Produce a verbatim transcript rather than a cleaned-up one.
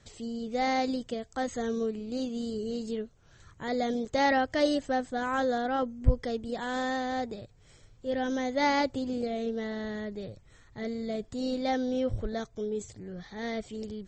في ذلك قسم لذي هجر ألم تر كيف فعل ربك بعاد إرم ذات العماد التي لم يخلق مثلها في